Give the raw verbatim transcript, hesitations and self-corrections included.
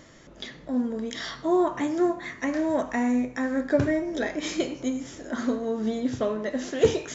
oh movie oh I know I know I I recommend like this movie from Netflix